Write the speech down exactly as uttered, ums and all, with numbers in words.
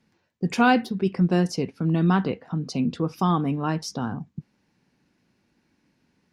The tribes would be converted from nomadic hunting to a farming lifestyle.